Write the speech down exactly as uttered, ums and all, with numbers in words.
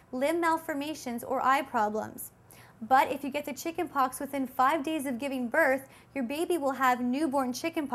limb malformations, or eye problems. But if you get the chickenpox within five days of giving birth, your baby will have newborn chickenpox.